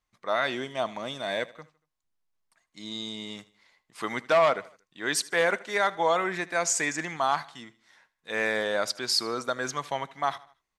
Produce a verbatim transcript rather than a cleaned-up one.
pra eu e minha mãe na época. E foi muito da hora. E eu espero que agora o G T A seis ele marque é, as pessoas da mesma forma que marcou